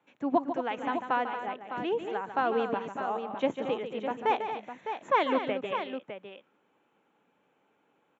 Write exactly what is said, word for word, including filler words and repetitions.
to walk to like some far like place lah, far away bus stop, just to take the same bus back. So I looked at it.